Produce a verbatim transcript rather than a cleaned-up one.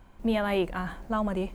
มีอะไรอีกอะเล่ามาดิ